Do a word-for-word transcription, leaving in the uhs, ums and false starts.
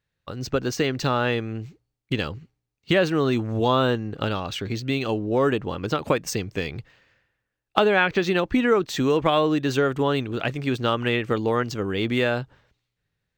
ones, but at the same time, you know, he hasn't really won an Oscar. He's being awarded one, but it's not quite the same thing. Other actors, you know, Peter O'Toole probably deserved one. I think he was nominated for Lawrence of Arabia.